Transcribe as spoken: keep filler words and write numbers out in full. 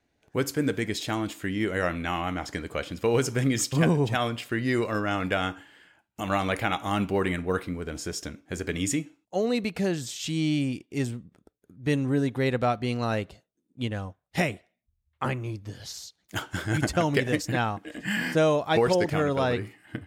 What's been the biggest challenge for you? Or now I'm asking the questions, but what's the biggest cha- challenge for you around uh, around like kind of onboarding and working with an assistant? Has it been easy? Only because she is been really great about being like, you know, hey, I need this. You tell me okay. this now. So I Forced told her like,